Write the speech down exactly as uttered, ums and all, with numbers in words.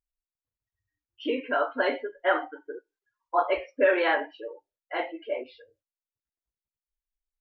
KUKA places emphasis on experiential education.